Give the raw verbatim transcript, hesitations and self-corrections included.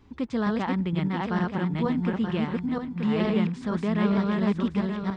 kecelakaan dengan Iva perempuan ketiga, dia dan saudara laki-laki